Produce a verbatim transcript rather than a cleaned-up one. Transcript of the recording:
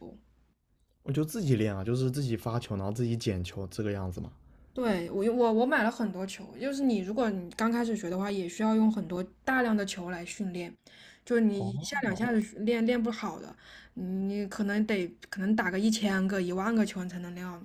我就自己练啊，就是自己发球，然后自己捡球这个样子嘛。对，我我我买了很多球，就是你如果你刚开始学的话，也需要用很多大量的球来训练，就是你一下两下哦，子练练不好的，你可能得可能打个一千个、一万个球你才能练好